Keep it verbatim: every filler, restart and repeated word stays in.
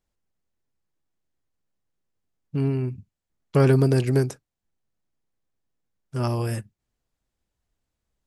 Hmm. Ouais, le management. Ah ouais.